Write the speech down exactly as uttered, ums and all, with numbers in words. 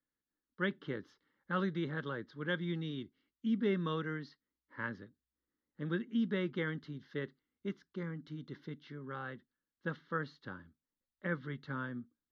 Brake kits, L E D headlights, whatever you need, eBay Motors has it. And with eBay Guaranteed Fit, it's guaranteed to fit your ride the first time, every time,